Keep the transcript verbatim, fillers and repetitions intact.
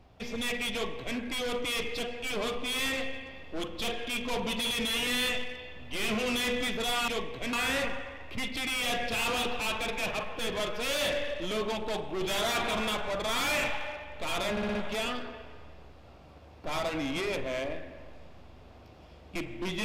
पीसने की जो घंटी होती है, चक्की होती है, वो चक्की को बिजली नहीं है, गेहूं नहीं पीस रहा, जो घना है खिचड़ी या चावल खा करके हफ्ते भर से लोगों को गुजारा करना पड़ रहा है। कारण क्या? कारण ये है कि बिजली